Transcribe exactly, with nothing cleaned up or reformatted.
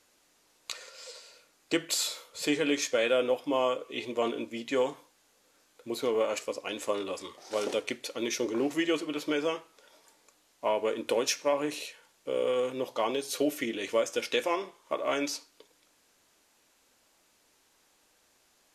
Gibt sicherlich später nochmal irgendwann ein Video. Da muss man aber erst was einfallen lassen, weil da gibt es eigentlich schon genug Videos über das Messer. Aber in deutschsprachig äh, noch gar nicht so viele. Ich weiß, der Stefan hat eins.